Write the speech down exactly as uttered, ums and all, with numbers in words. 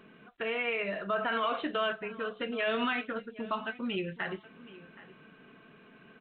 Você botar no outdoor, assim, que você me ama e que você se importa comigo, sabe?